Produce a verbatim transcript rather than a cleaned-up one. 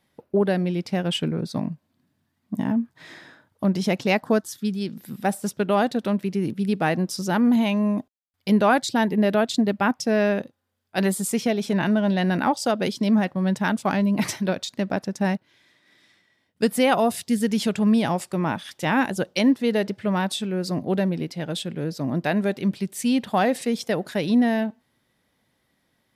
oder militärische Lösung. Ja. Und ich erkläre kurz, wie die, was das bedeutet und wie die, wie die beiden zusammenhängen. In Deutschland, in der deutschen Debatte, und das ist sicherlich in anderen Ländern auch so, aber ich nehme halt momentan vor allen Dingen an der deutschen Debatte teil, wird sehr oft diese Dichotomie aufgemacht. Ja? Also entweder diplomatische Lösung oder militärische Lösung. Und dann wird implizit häufig der Ukraine